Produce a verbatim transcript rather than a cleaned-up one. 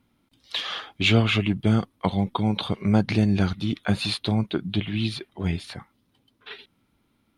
Georges Lubin rencontre Madeleine Lardy, assistante de Louise Weiss.